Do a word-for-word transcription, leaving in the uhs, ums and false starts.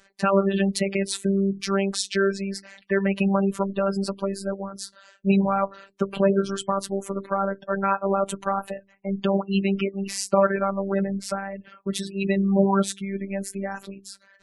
Television, tickets, food, drinks, jerseys. They're making money from dozens of places at once. Meanwhile, the players responsible for the product are not allowed to profit. And don't even get me started on the women's side, which is even more skewed against the athletes.